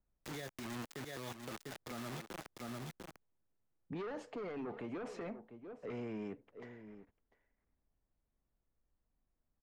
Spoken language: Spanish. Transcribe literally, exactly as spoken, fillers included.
Ya tienen el cronómetro, cronómetro. Vieras que lo que yo sé, eh, eh,